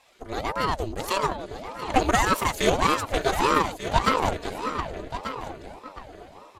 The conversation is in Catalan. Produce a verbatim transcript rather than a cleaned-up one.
No llamaba a un vecino. El hombre ofreció una explicación.